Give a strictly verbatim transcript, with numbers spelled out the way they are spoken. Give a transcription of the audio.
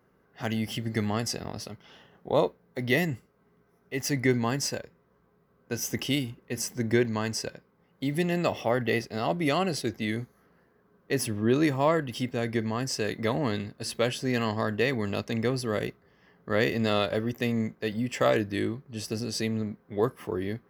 How do you keep a good mindset all this time? Well, again, it's a good mindset. That's the key. It's the good mindset. Even in the hard days, and I'll be honest with you, it's really hard to keep that good mindset going, especially on a hard day where nothing goes right, right? And uh, everything that you try to do just doesn't seem to work for you.